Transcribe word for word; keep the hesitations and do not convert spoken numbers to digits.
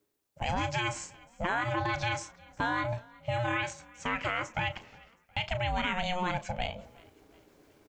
Religious, non-religious, fun, humorous, sarcastic. It can be whatever you want it to be.